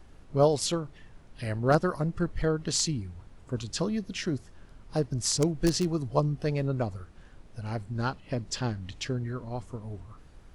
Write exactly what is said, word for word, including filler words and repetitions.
Well, sir, I am rather unprepared to see you, for to tell you the truth, I've been so busy with one thing and another that I've not had time to turn your offer over.